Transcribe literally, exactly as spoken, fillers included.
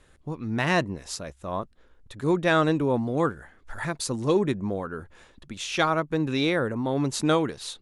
What madness, I thought, to go down into a mortar, perhaps a loaded mortar, to be shot up into the air at a moment's notice.